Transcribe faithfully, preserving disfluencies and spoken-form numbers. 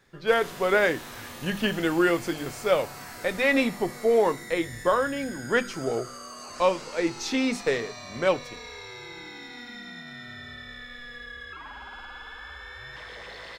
Judge, but hey, you keeping it real to yourself. And then he performed a burning ritual of a cheesehead melting.